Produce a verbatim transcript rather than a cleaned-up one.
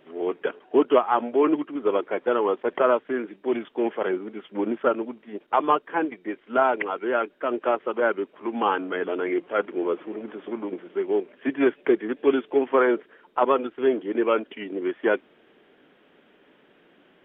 vhota kodwa amboni kuti kuzavakatara vasaqala senzi police conference kuti sibonisane ukuthi ama-candidates la nxa beyakankasa beyabe khulumani mayelana ngephathi ngoba sifuna ukuthi sikulungisise konke sithi siqedile i-police conference abantu sebengene ebantwini besiya